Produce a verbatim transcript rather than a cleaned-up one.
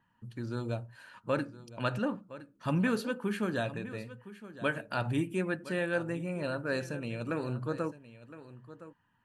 चीजों का। और मतलब हम भी उसमें खुश हो जाते थे। बट अभी के बच्चे अगर देखेंगे ना तो ऐसा नहीं है, मतलब उनको तो